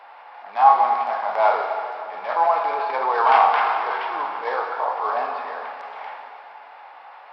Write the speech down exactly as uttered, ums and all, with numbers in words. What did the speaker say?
I'm now going to check my battery. You never want to do this the other way around. You have two bare copper ends here.